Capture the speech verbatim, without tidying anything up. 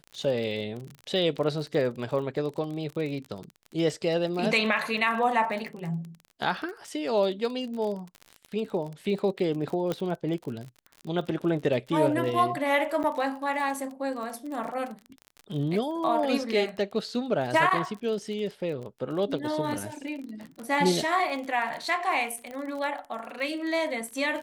Sí, sí, por eso es que mejor me quedo con mi jueguito. Y es que además... ¿Y te imaginas vos la película? Ajá, sí, o yo mismo finjo, finjo que mi juego es una película. Una película interactiva Ay, no puedo de... creer cómo puedes jugar a ese juego, es un horror, es No, es que te horrible. acostumbras. Al Ya, principio sí es feo, pero luego te no, es acostumbras. horrible. O sea, Mira, ya entra, ya caes en un lugar horrible, desierto.